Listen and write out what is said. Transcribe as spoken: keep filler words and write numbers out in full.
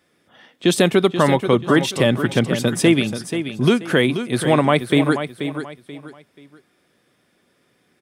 Just enter the Just promo enter code bridge ten for ten percent savings. savings. Loot Crate Loot is one of my favorite, favorite, favorite, favorite, favorite